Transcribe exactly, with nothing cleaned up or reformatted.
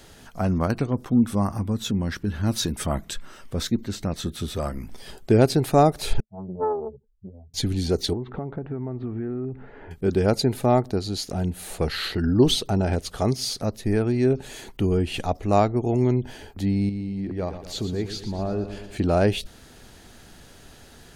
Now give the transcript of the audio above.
Ein weiterer Punkt war aber zum Beispiel Herzinfarkt. Was gibt es dazu zu sagen? Der Herzinfarkt, Zivilisationskrankheit, wenn man so will. Der Herzinfarkt, das ist ein Verschluss einer Herzkranzarterie durch Ablagerungen, die ja zunächst mal vielleicht